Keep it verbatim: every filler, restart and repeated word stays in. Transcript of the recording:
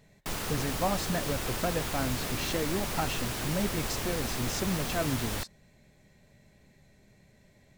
There's a vast network of fellow fans who share your passion and may be experiencing similar challenges.